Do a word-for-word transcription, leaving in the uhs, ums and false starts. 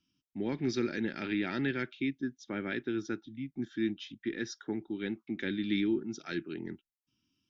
Morgen soll eine Ariane-Rakete zwei weitere Satelliten für den G P S-Konkurrenten Galileo ins All bringen.